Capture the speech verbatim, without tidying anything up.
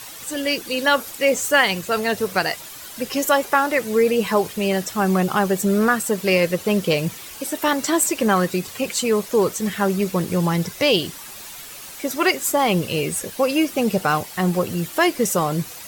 absolutely loved this saying, so I'm going to talk about it. Because I found it really helped me in a time when I was massively overthinking. It's a fantastic analogy to picture your thoughts and how you want your mind to be. Because what it's saying is, what you think about and what you focus on